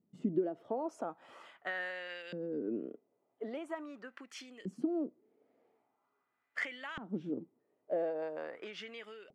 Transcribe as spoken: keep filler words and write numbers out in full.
sud de la France. Euh, les amis de Poutine sont très larges euh, et généreux.